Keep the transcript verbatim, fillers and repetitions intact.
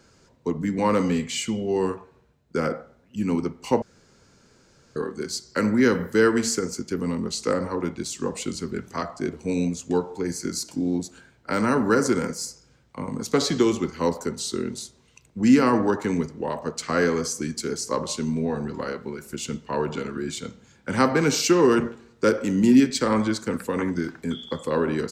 But we want to make sure that, you know, the public of this. And we are very sensitive and understand how the disruptions have impacted homes, workplaces, schools, and our residents, um, especially those with health concerns. We are working with W A P A tirelessly to establishing more and reliable, efficient power generation, and have been assured that immediate challenges confronting the authority are